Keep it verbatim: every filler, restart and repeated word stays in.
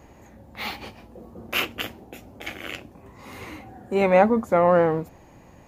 Yeah, man, I cook some ribs.